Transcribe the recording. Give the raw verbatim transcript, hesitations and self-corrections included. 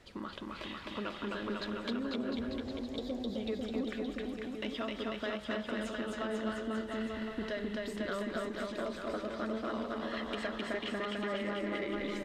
Mach, mach, mach, hundert Prozent. Mir geht's gut. Ich hoffe, ich hoffe, ich hoffe, ich hoffe, mit deinen Augen, Augen, Augen, Augen, Augen, ich sag, ich sag, ich sag, ich sag,